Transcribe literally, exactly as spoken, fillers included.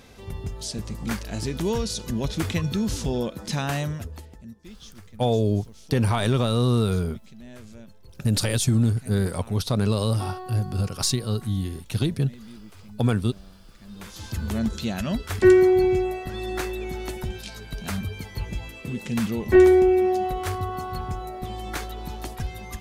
setting it as it was. What we can do for time and pitch. Og den har allerede øh, den treogtyvende Øh, august har den allerede øh, hvad hedder det, raseret i øh, Karibien, og man ved. Grand piano. And we can draw.